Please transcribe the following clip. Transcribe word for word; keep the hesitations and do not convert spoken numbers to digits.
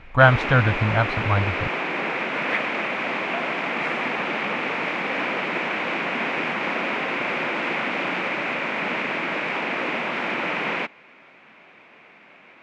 Graham stared at him absent-mindedly.